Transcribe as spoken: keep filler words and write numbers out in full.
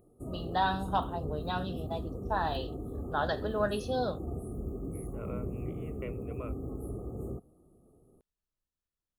Mình đang họp hành với nhau như thế này thì cũng phải nói giải quyết luôn đi chứ. Dạ vâng, nghĩ xem nếu mà